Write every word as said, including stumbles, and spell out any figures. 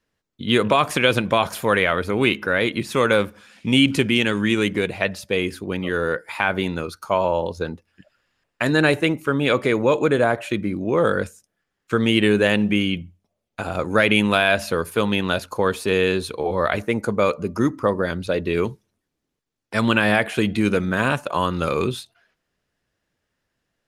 you, a boxer doesn't box forty hours a week, right? You sort of need to be in a really good headspace when you're having those calls. And, and then I think for me, okay, what would it actually be worth for me to then be uh, writing less or filming less courses? Or I think about the group programs I do. And when I actually do the math on those,